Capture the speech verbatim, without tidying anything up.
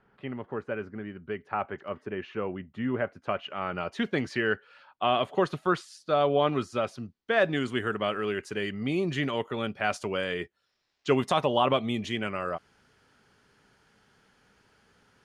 Kingdom, of course, that is going to be the big topic of today's show. We do have to touch on uh, two things here. Uh, of course, the first uh, one was uh, some bad news we heard about earlier today. Mean Gene Okerlund passed away. Joe, we've talked a lot about Mean Gene on our uh,